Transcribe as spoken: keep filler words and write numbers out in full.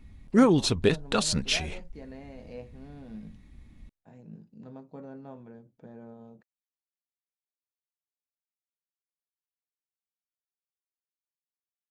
Rules a bit, doesn't she? No me acuerdo el nombre, pero...